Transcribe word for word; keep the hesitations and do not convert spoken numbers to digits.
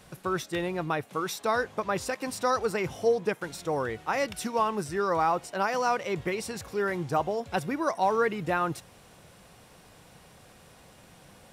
the first inning of my first start, but my second start was a whole different story. I had two on with zero outs, and I allowed a bases clearing double as we were already down